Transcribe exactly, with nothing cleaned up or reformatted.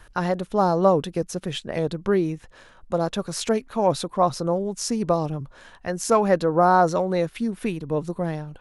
I had to fly low to get sufficient air to breathe, but I took a straight course across an old sea bottom, and so had to rise only a few feet above the ground.